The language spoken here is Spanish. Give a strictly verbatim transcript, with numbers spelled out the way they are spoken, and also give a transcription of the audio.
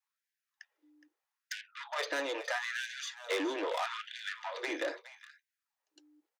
Luego están encadenados el uno al otro de por vida.